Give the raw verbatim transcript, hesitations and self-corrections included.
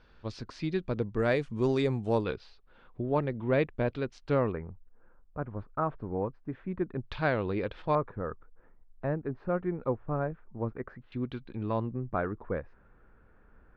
was succeeded by the brave William Wallace, who won a great battle at Stirling, but was afterwards defeated entirely at Falkirk, and in thirteen oh five was executed in London by request.